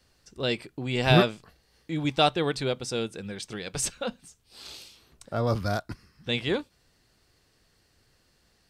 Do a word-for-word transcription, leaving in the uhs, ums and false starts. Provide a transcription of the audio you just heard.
Like we have, we thought there were two episodes, and there's three episodes. I love that. Thank you.